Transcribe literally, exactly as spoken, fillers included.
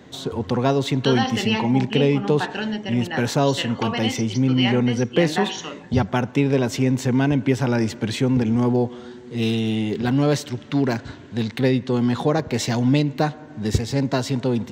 Otorgados ciento veinticinco mil créditos y dispersados cincuenta y seis mil millones de pesos, y a partir de la siguiente semana empieza la dispersión del nuevo, eh, la nueva estructura del crédito de mejora, que se aumenta de sesenta a ciento veinticinco.